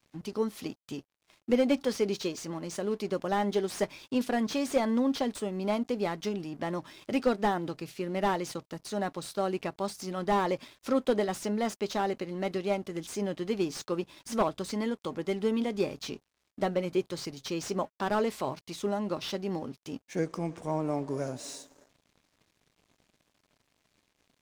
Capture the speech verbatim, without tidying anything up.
tanti conflitti. Benedetto sedicesimo, nei saluti dopo l'Angelus, in francese annuncia il suo imminente viaggio in Libano, ricordando che firmerà l'esortazione apostolica post-sinodale, frutto dell'Assemblea speciale per il Medio Oriente del Sinodo dei Vescovi, svoltosi nell'ottobre del duemiladieci. Da Benedetto sedicesimo, parole forti sull'angoscia di molti. Je comprends l'angoisse.